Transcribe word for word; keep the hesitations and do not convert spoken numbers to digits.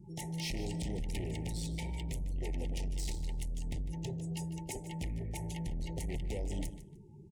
Short words or lament. Your belly